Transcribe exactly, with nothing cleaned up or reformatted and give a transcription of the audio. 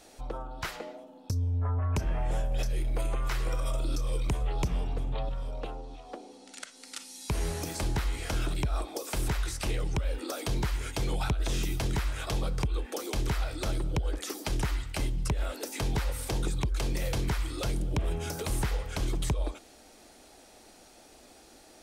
Like me, yeah, love me. It's me, yeah, motherfuckers can't rap like me. You know how this shit be. I might pull up on your block like one, two, three. Get down if you motherfuckers looking at me like what the fuck you talk.